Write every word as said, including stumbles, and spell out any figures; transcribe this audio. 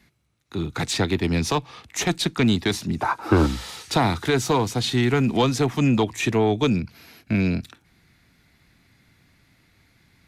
그 같이 하게 되면서 최측근이 됐습니다. 음. 자, 그래서 사실은 원세훈 녹취록은 음,